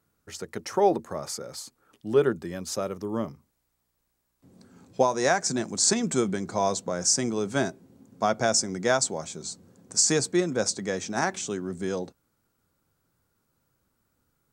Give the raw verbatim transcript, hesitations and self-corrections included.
that control the process littered the inside of the room. While the accident would seem to have been caused by a single event, bypassing the gas washes, the C S B investigation actually revealed